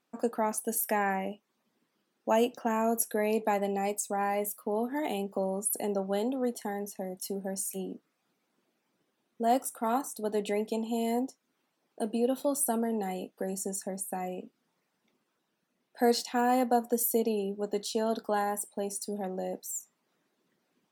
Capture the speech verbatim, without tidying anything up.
across the sky. White clouds grayed by the night's rise cool her ankles, and the wind returns her to her seat. Legs crossed with a drink in hand, a beautiful summer night graces her sight. Perched high above the city with a chilled glass placed to her lips,